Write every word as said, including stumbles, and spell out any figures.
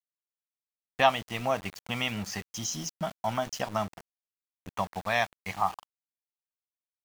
Permettez-moi d'exprimer mon scepticisme en matière d'impôts. Le temporaire est rare.